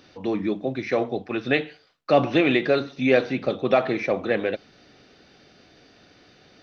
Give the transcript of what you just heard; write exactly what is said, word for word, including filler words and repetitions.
दो युवकों के शव को पुलिस ने कब्जे में लेकर सीएचसी खरखुदा के शवगृह में